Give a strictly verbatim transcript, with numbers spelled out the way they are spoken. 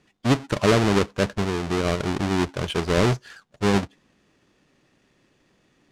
Itt a legnagyobb technológia újítás az az, hogy